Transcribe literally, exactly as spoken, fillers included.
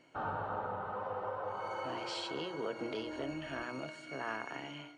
Why, she wouldn't even harm a fly.